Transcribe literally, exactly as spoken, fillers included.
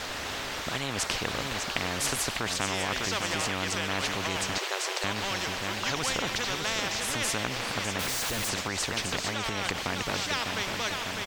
My name is Caleb, and since the first time I walked into New Zealand's magical gates in two thousand ten, I was hooked. Since then, I've done extensive research into anything I could find about Japan.